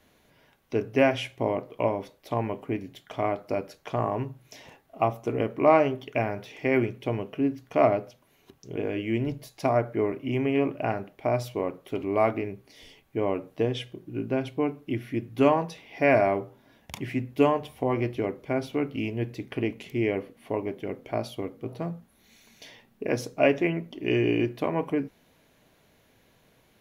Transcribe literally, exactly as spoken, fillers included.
the dashboard of Tomo Credit Card dot com. After applying and having Tomo Credit Card, uh, you need to type your email and password to log in your dash the dashboard. If you don't have, if you don't forget your password, you need to click here, forget your password button. Yes, I think uh, Tomo Credit